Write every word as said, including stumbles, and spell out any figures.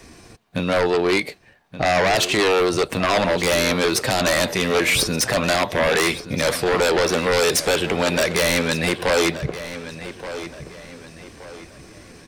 in the middle of the week. Uh, last year it was a phenomenal game. It was kind of Anthony Richardson's coming out party. You know, Florida wasn't really expected to win that game, and he played